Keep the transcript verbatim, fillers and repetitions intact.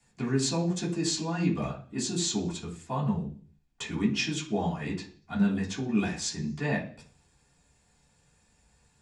The result of this labour is a sort of funnel, two inches wide and a little less in depth.